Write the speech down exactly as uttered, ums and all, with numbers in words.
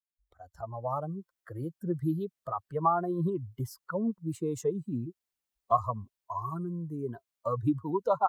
प्रथमवारं क्रेतृभिः प्राप्यमाणैः डिस्कौण्ट् विशेषैः अहम् आनन्देन अभिभूतः।